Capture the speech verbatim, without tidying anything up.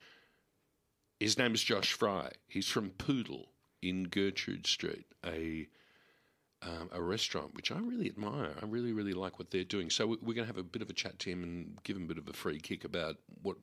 His name is Josh Fry. He's from Poodle in Gertrude Street, a um, a restaurant which I really admire. I really, really like what they're doing. So we're going to have a bit of a chat to him and give him a bit of a free kick about what